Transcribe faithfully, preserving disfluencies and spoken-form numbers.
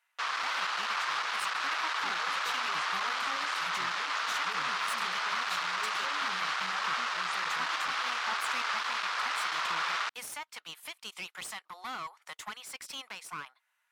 is set to be fifty-three percent below the twenty sixteen baseline.